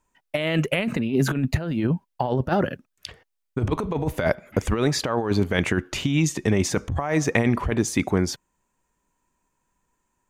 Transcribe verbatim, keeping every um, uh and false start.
And Anthony is going to tell you all about it. The Book of Boba Fett, a thrilling Star Wars adventure teased in a surprise end credit sequence